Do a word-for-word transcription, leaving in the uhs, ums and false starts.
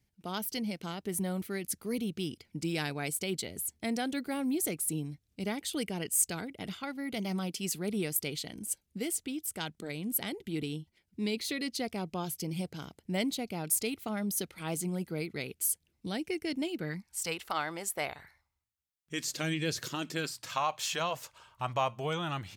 Boston hip-hop is known for its gritty beat, D I Y stages, and underground music scene. It actually got its start at Harvard and M I T's radio stations. This beat's got brains and beauty. Make sure to check out Boston hip-hop, then check out State Farm's surprisingly great rates. Like a good neighbor, State Farm is there. It's Tiny Desk Contest Top Shelf. I'm Bob Boylan. I'm